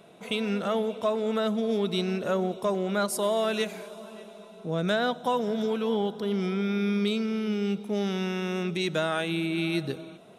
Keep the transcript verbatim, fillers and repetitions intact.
أو قوم هود أو قوم صالح وما قوم لوط منكم ببعيد